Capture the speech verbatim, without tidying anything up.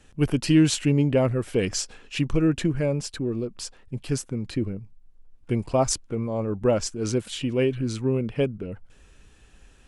With the tears streaming down her face, she put her two hands to her lips and kissed them to him, then clasped them on her breast as if she laid his ruined head there.